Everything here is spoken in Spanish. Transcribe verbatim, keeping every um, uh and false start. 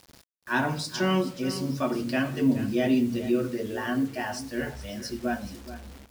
Armstrong es un fabricante mobiliario interior de Lancaster, Pensilvania.